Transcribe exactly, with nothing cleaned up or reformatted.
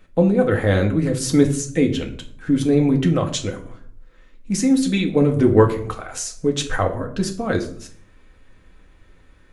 On the other hand, we have Smith's agent, whose name we do not know. He seems to be one of the working class, which Powhart despises.